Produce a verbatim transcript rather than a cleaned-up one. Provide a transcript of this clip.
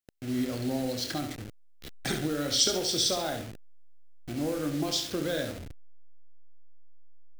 we a lawless country. We're a civil society. An order must prevail.